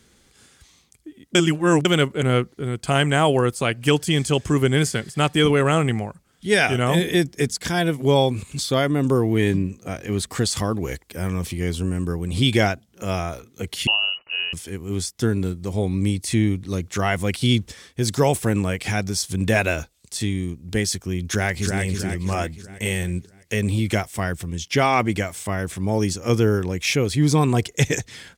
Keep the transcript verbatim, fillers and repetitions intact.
We're living in a, in a in a time now where it's like guilty until proven innocent. It's not the other way around anymore. Yeah, you know, it, it's kind of well. So I remember when uh, it was Chris Hardwick. I don't know if you guys remember when he got uh, accused. Of, it was during the, the whole Me Too like drive. Like he, his girlfriend like had this vendetta to basically drag his drag, name through the mud, drag, drag, and drag, drag. and he got fired from his job. He got fired from all these other like shows. He was on like